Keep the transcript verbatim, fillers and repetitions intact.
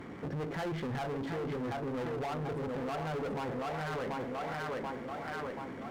Vacation, having children, having a wonderful thing. I know that my parents, my parents, my parents,